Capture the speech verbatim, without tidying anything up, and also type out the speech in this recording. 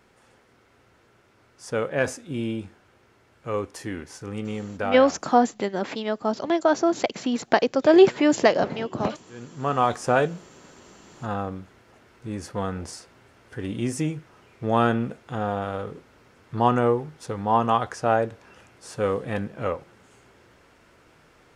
So S E O two, selenium dioxide. Male's course than a female course. Oh my god, so sexy, but it totally feels like a male course. Monoxide. Um, these ones pretty easy. One uh, mono, so monoxide, so N O.